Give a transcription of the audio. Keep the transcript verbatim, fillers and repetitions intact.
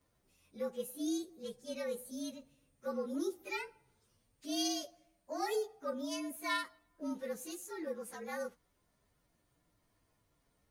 Lo que sí les quiero decir como ministra, que hoy comienza un proceso, lo hemos hablado